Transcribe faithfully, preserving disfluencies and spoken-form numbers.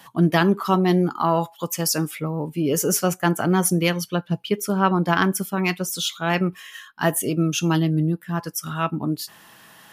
Und dann kommen auch Prozesse im Flow, wie es ist was ganz anderes, ein leeres Blatt Papier zu haben und da anzufangen, etwas zu schreiben, als eben schon mal eine Menükarte zu haben und